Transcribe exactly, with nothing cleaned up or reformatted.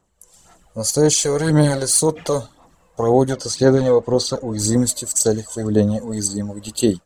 В настоящее время Лесото проводит исследование вопроса уязвимости в целях выявления уязвимых детей.